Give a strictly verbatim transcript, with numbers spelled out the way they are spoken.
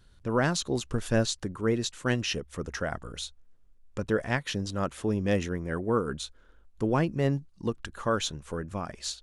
The rascals professed the greatest friendship for the trappers, but their actions not fully measuring their words, the white men looked to Carson for advice.